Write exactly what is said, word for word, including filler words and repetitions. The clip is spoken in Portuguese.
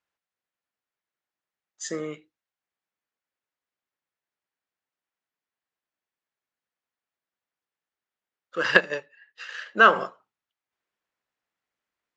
Sim. Não.